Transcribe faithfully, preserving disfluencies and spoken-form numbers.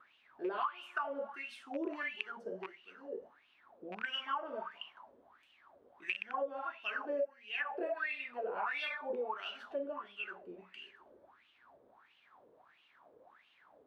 லாபஸ்தானத்தில் சூரியன் புதன் சந்திருப்பது உன்னதமான வெப்பம். இதன் மூலமாக பல்வேறு ஏற்றங்களை நீங்கள் அடையக்கூடிய ஒரு அதிர்ஷ்டங்கள் உங்களுக்கு இருக்கிறது.